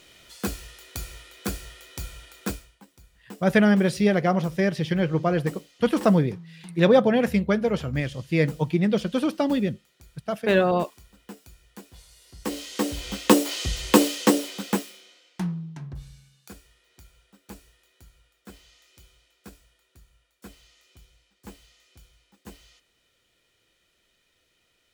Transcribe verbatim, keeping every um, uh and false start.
Va a hacer una membresía en la que vamos a hacer sesiones grupales de... Todo esto está muy bien. Y le voy a poner cincuenta euros al mes, o cien, o quinientos. Todo esto está muy bien. Está feo. Pero...